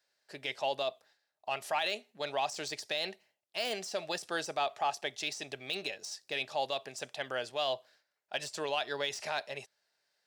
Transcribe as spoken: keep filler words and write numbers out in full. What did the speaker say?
could get called up on Friday when rosters expand, and some whispers about prospect Jason Dominguez getting called up in September as well. I just threw a lot your way, Scott. Any